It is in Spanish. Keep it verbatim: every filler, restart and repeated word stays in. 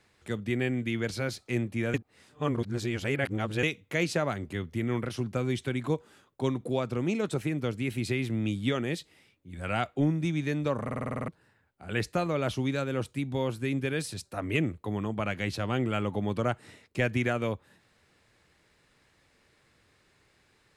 que obtienen diversas entidades. Ellos hay de CaixaBank, que obtiene un resultado histórico con cuatro mil ochocientos dieciséis millones y dará un dividendo al Estado. La subida de los tipos de interés es también, como no, para CaixaBank, la locomotora que ha tirado